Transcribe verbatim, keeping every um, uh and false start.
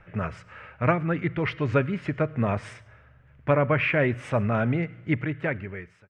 от нас, равно и то, что зависит от нас, порабощается нами и притягивается.